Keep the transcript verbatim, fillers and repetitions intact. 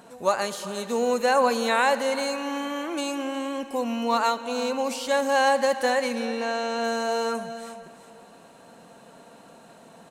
وأشهدوا ذوي عدل منكم وأقيموا الشهادة لله